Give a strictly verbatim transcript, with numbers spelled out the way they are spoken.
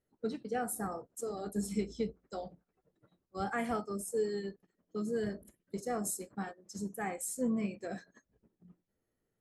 我就比较少做这些运动，我的爱好都是都是比较喜欢就是在室内的。